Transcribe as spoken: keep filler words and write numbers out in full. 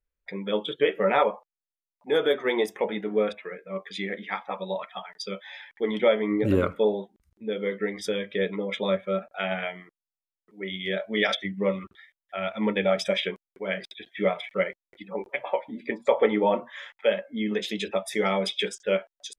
can they'll just do it for an hour. Nürburgring is probably the worst for it, though, because you you have to have a lot of time. So when you're driving yeah. a full Nürburgring circuit, Nordschleife, um, we uh, we actually run uh, a Monday night session where it's just two hours straight. You don't get off. You can stop when you want, but you literally just have two hours just to just